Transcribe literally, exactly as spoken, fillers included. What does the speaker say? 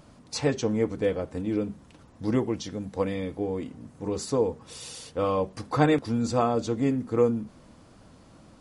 최정예 부대 같은 이런 무력을 지금 보내고으로써 어, 북한의 군사적인 그런